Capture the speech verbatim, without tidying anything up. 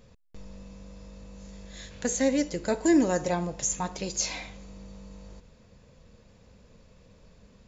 посоветуй, какую мелодраму посмотреть.